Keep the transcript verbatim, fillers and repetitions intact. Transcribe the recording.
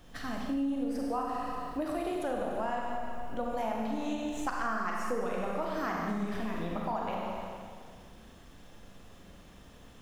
ค่ะที่นี่รู้สึกว่าไม่ค่อยได้เจอแบบว่าโรงแรมที่สะอาดสวยแล้วก็หาดดีขนาดนี้มาก่อนเลย